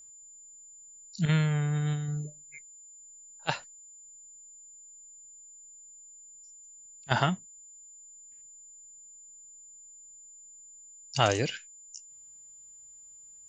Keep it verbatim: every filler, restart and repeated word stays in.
Hmm, heh, aha, hayır.